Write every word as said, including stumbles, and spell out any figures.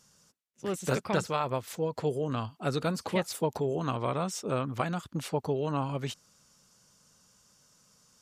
So ist es das, gekommen. Das war aber vor Corona. Also ganz kurz ja. vor Corona war das. Äh, Weihnachten vor Corona habe ich